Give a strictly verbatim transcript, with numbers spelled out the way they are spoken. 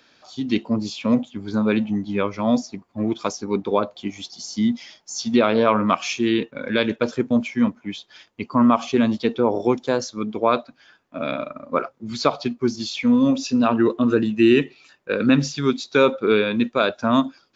des conditions qui vous invalident une divergence, et quand vous tracez votre droite qui est juste ici, si derrière le marché, euh, là elle n'est pas très pentue en plus, et quand le marché, l'indicateur recasse votre droite, euh, voilà, vous sortez de position, scénario invalidé, euh, même si votre stop euh, n'est pas atteint,